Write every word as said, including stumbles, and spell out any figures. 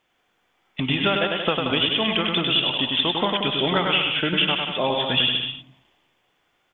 In dieser letzteren Richtung dürfte sich auch die Zukunft des ungarischen Filmschaffens ausrichten.